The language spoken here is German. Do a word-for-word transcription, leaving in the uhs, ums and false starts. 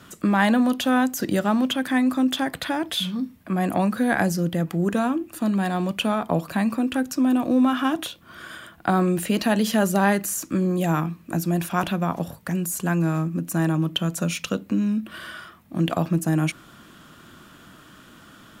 meine Mutter zu ihrer Mutter keinen Kontakt hat, mhm. mein Onkel, also der Bruder von meiner Mutter, auch keinen Kontakt zu meiner Oma hat. Ähm, väterlicherseits, mh, ja, also mein Vater war auch ganz lange mit seiner Mutter zerstritten und auch mit seiner